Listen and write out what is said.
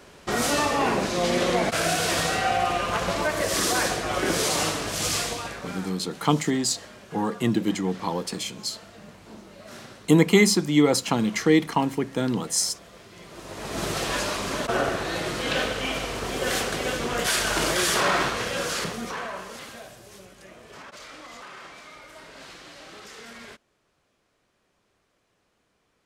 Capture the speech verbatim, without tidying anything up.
whether those are countries or individual politicians. In the case of the U S China trade conflict, then, let's